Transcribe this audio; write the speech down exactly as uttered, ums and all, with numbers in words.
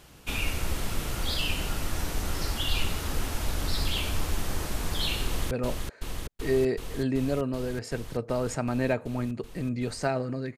Pero eh, el dinero no debe ser tratado de esa manera, como endiosado, ¿no? De